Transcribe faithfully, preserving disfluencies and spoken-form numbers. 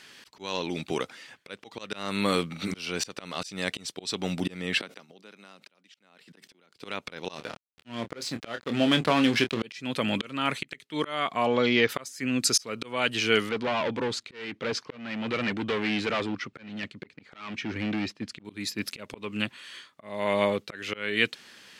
Kuala Lumpur. Predpokladám, že sa tam asi nejakým spôsobom bude miešať tá moderná, tradičná architektúra, ktorá prevláda. No, presne tak. Momentálne už je to väčšinou tá moderná architektúra, ale je fascinujúce sledovať, že vedľa obrovskej presklenej modernej budovy zrazu učupený nejaký pekný chrám, či už hinduistický, buddhistický a podobne. Uh, takže je to...